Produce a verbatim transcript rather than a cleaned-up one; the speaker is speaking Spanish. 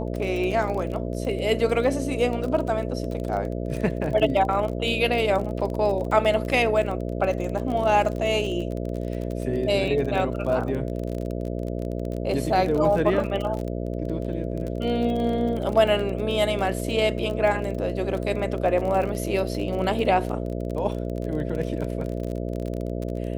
Ok, ah, bueno. Sí, eh, yo creo que ese sí, en un departamento sí te cabe. Pero ya un tigre ya es un poco. A menos que, bueno, pretendas mudarte y. Sí, tienes eh, que tener un patio. Exacto, ¿Qué te gustaría? Por lo menos. ¿Qué te gustaría tener? Mmm, bueno, mi animal sí es bien grande, entonces yo creo que me tocaría mudarme sí o sí. Una jirafa. Oh, qué bueno, una jirafa.